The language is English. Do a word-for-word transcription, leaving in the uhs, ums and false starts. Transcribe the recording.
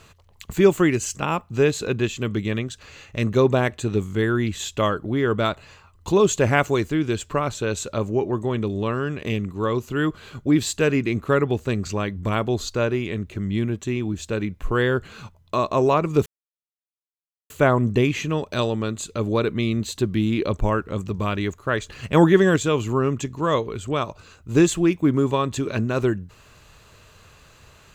Feel free to stop this edition of Beginnings and go back to the very start. We are about close to halfway through this process of what we're going to learn and grow through. We've studied incredible things like Bible study and community. We've studied prayer. Uh, a lot of the foundational elements of what it means to be a part of the body of Christ. And we're giving ourselves room to grow as well. This week, we move on to another